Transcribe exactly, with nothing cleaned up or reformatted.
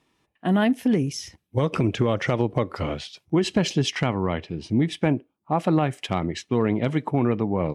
And I'm Felice. Welcome to our travel podcast. We're specialist travel writers, and we've spent half a lifetime exploring every corner of the world.